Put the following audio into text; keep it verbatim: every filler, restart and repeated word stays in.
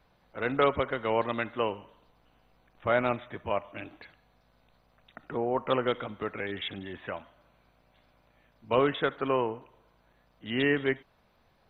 రెండవ పక్క గవర్నమెంట్లో ఫైనాన్స్ డిపార్ట్మెంట్ టోటల్గా కంప్యూటరైజేషన్ చేశాం. భవిష్యత్తులో ఏ వ్యక్తి